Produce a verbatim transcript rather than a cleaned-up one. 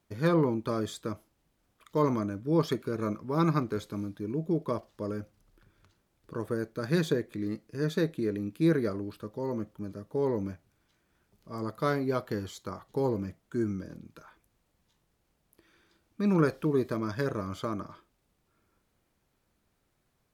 helluntaista, kolmannen vuosikerran vanhan testamentin lukukappale, profeetta Hesekielin, Hesekielin kirjaluusta kolmekymmentäkolme, alkaen jakeesta kolmekymmentä. Minulle tuli tämä Herran sana.